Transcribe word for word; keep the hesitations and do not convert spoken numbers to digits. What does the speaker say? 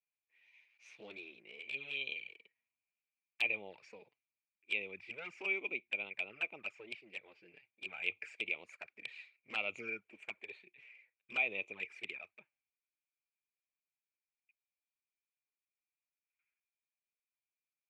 ソニーね。あ、でも、そう。いや、でも自分そういうこと言ったらなんかなんだかんだソニー信者かもしれない。今、Xperia も使ってるし。まだずーっと使ってるし。前のやつも Xperia だった。